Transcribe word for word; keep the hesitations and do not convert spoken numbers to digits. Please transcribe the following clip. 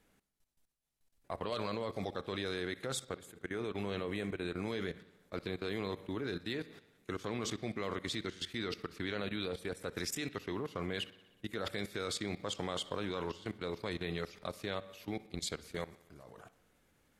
Aprobar una nueva convocatoria de becas para este periodo, del uno de noviembre del nueve al treinta y uno de octubre del diez, que los alumnos que cumplan los requisitos exigidos percibirán ayudas de hasta trescientos euros al mes y que la agencia da así un paso más para ayudar a los desempleados madrileños hacia su inserción laboral.